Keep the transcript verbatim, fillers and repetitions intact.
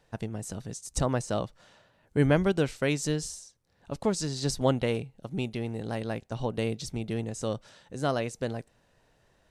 having myself is to tell myself, remember the phrases. Of course, this is just one day of me doing it, like like the whole day, just me doing it. So it's not like it's been like